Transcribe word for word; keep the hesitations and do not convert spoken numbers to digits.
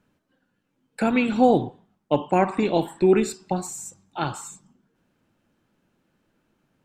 Coming home, a party of tourists pass us.